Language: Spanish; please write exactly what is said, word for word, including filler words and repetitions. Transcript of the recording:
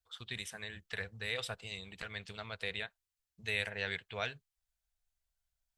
pues utilizan el tres D, o sea, tienen literalmente una materia de realidad virtual